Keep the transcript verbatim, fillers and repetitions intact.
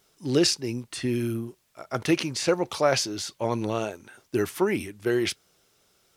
listening to, I'm taking several classes online. They're free at various